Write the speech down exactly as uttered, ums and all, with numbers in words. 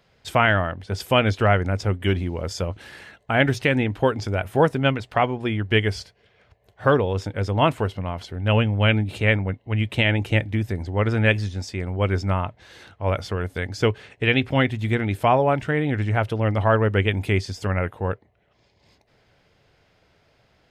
firearms, as fun as driving. That's how good he was. So I understand the importance of that. Fourth Amendment is probably your biggest hurdle as, as a law enforcement officer, knowing when you can, when, when you can and can't do things. What is an exigency and what is not, all that sort of thing. So at any point, did you get any follow-on training, or did you have to learn the hard way by getting cases thrown out of court?